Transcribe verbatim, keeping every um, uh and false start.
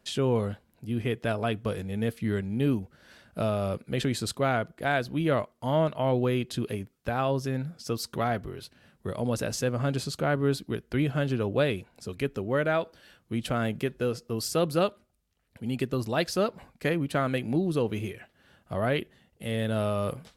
sure you hit that like button. And if you're new, uh, make sure you subscribe. Guys, we are on our way to a thousand subscribers. We're almost at seven hundred subscribers. We're three hundred away. So get the word out. We try and get those, those subs up. We need to get those likes up. Okay. We try and make moves over here. All right. And uh,